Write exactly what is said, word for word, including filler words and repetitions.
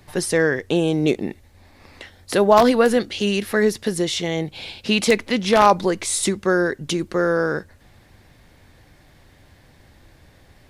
officer in Newton. So while he wasn't paid for his position, he took the job like super duper